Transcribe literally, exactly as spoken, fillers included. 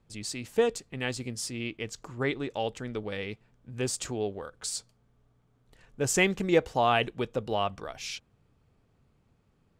as you see fit, and as you can see, it's greatly altering the way this tool works. The same can be applied with the blob brush.